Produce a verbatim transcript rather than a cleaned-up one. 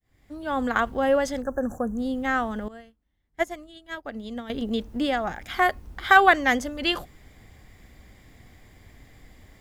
ต้องยอมรับเว้ยว่าฉันก็เป็นคนงี่เง่านะเว้ยถ้าฉันงี่เง่ากว่านี้น้อยอีกนิดเดียวอะถ้าถ้าวันนั้นฉันไม่ได้